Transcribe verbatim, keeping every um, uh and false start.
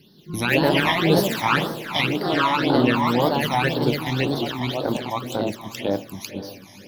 Sein entscheidendes Grab, eingegraben in der Nordseite, befindet sich nicht am Ort seines Begräbnisses.